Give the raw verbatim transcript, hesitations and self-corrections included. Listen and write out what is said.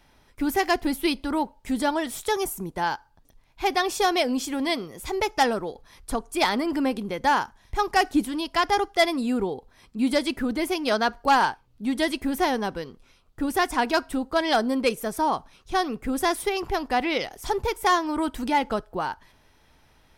교사가 될 수 있도록 규정을 수정했습니다. 해당 시험의 응시료는 삼백 달러로 적지 않은 금액인데다 평가 기준이 까다롭다는 이유로 뉴저지 교대생 연합과 뉴저지 교사연합은 교사 자격 조건을 얻는 데 있어서 현 교사 수행 평가를 선택사항으로 두게 할 것과